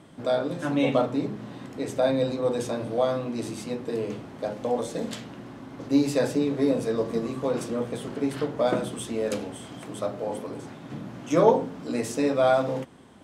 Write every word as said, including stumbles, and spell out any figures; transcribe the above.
Compartir. Está en el libro de San Juan diecisiete, catorce. Dice así, fíjense lo que dijo el Señor Jesucristo para sus siervos, sus apóstoles. Yo les he dado